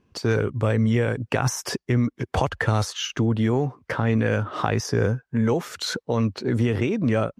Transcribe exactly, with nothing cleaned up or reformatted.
bei mir Gast im Podcast-Studio, keine heiße Luft. Und wir reden ja